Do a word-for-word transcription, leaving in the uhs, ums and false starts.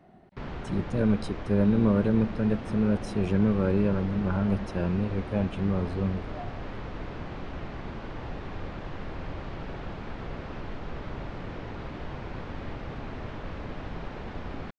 Iki gitaramo cyitabiriwe n'umubare muto ndetse n'abakijemo bari abanyamahanga cyane biganjemo abazungu.